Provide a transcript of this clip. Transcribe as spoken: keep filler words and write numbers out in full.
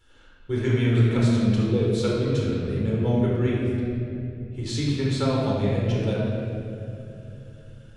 with whom he was accustomed to live so intimately, no longer breathed. He seated himself on the edge of their